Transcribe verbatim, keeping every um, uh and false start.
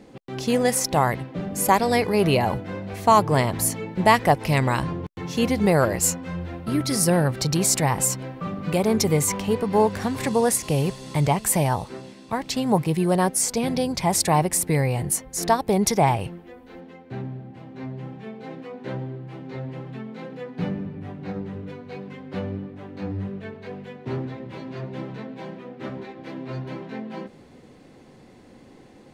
keyless start, satellite radio, fog lamps, backup camera, heated mirrors. You deserve to de-stress. Get into this capable, comfortable Escape and exhale. Our team will give you an outstanding test drive experience. Stop in today.